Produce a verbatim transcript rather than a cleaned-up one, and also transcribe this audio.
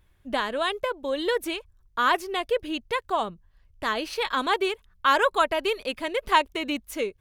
দারোয়ানটা বলল যে আজ নাকি ভিড়টা কম, তাই সে আমাদের আরও কটা দিন এখানে থাকতে দিচ্ছে।